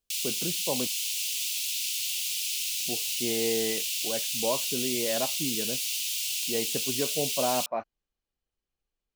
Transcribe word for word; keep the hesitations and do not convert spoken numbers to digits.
foi principalmente porque o Xbox ele era pilha, né? E aí você podia comprar a parte